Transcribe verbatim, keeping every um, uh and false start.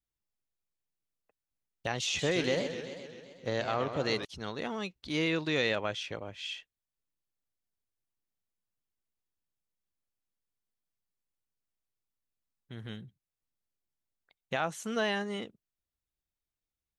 Yani şöyle e, Avrupa'da etkin oluyor ama yayılıyor yavaş yavaş. Hı hı. Ya aslında yani